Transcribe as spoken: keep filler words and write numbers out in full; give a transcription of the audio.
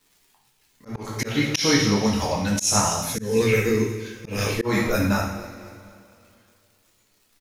Mae nhw'n gyrru trwy'r lôn hon yn saff yn ôl yr arwydd yna.